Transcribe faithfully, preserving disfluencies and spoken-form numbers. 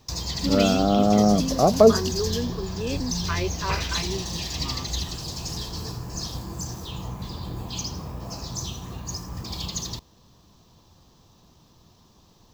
Ja, aber Handlungen und jeden Freitag eine Liedmark.